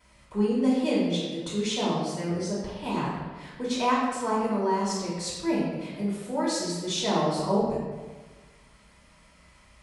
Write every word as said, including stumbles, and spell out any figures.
Between the hinge of the two shells there is a pad, which acts like an elastic spring and forces the shells open.